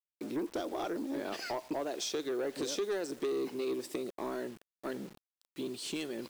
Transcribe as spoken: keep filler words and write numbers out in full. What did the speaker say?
drink that water, man. Yeah, all, all that sugar, right? Because yeah. sugar has a big negative thing on on being human.